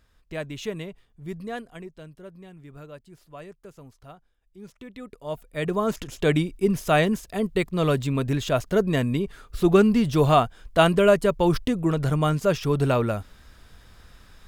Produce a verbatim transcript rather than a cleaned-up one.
त्या दिशेने विज्ञान आणि तंत्रज्ञान विभागाची स्वायत्त संस्था institute of advanced study in science and technology मधील शास्त्रज्ञांनी सुगंधी जोहा तांदळाच्या पौष्टिक गुणधर्मांचा शोध लावला.